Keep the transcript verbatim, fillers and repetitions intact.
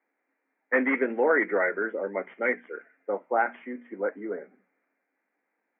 And even lorry drivers are much nicer. They'll flash you to let you in.